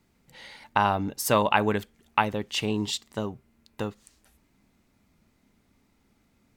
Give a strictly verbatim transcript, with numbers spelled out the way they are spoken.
Um, so I would have either changed the the